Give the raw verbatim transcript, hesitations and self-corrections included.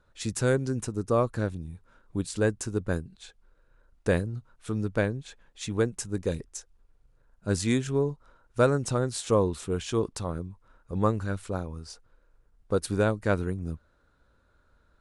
She turned into the dark avenue which led to the bench. Then, from the bench, she went to the gate. As usual, Valentine strolled for a short time among her flowers, but without gathering them.